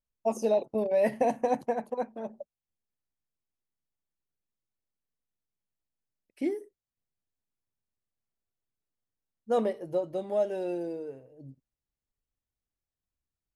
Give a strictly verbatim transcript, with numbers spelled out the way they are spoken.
On se l'a trouvé. Qui? Non, mais don- donne-moi le.